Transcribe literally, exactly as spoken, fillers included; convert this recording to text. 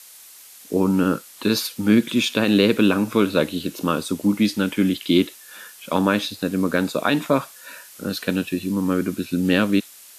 Und äh, das möglichst dein Leben lang voll, sage ich jetzt mal, so gut wie es natürlich geht. Ist auch meistens nicht immer ganz so einfach. Es kann natürlich immer mal wieder ein bisschen mehr